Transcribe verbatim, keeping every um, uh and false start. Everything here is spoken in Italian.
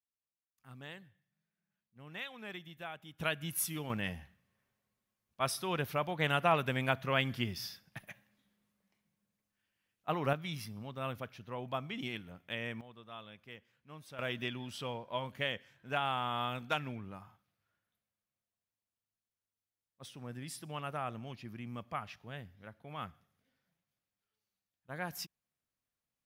Amen. Non è un'eredità di tradizione. Pastore, fra poco è Natale, ti vengo a trovare in chiesa. Allora avvisimi, in modo tale che faccio trovare un bambiniello, in modo tale che non sarai deluso, ok, da, da nulla. Pastore, ma avete visto buon Natale, mo ci avremo Pasqua, eh, mi raccomando. Ragazzi,